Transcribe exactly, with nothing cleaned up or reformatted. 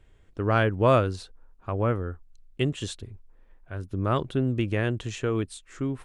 The ride was, however, interesting, as the mountain began to show its true